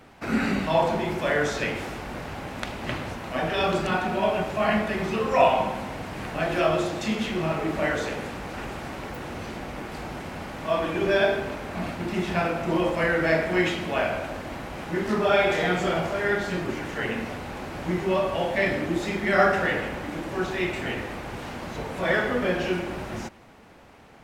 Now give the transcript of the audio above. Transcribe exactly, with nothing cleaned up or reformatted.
how to be fire safe. My job is not to go out and find things that are wrong. My job is to teach you how to be fire safe. How to do that? We teach you how to do a fire evacuation plan. We provide hands-on fire extinguisher training. We do all kinds. We do C P R training. We do first aid training. So fire prevention